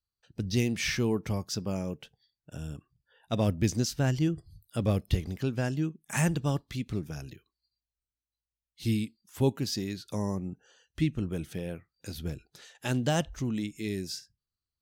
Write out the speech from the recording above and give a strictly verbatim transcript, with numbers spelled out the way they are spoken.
But James Shore talks about uh, about business value, about technical value, and about people value. He focuses on people welfare as well. And that truly is